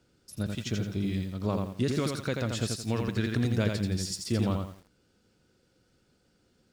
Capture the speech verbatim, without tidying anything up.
на фичерах и на главном. Есть ли у вас какая-то там сейчас, может быть, рекомендательная система